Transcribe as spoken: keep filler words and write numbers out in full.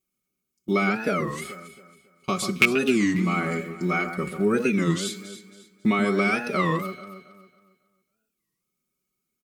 lack of possibility, my lack of worthiness, my lack of